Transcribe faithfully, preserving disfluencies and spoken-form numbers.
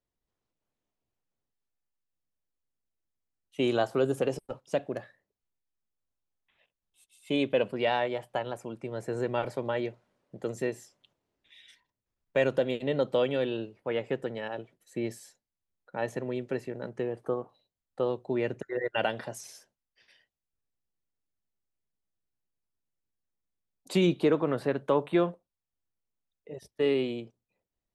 Sí, las flores de cerezo, Sakura. Sí, pero pues ya, ya está en las últimas, es de marzo a mayo. Entonces, pero también en otoño, el follaje otoñal, sí es, ha de ser muy impresionante ver todo, todo cubierto de naranjas. Sí, quiero conocer Tokio, este,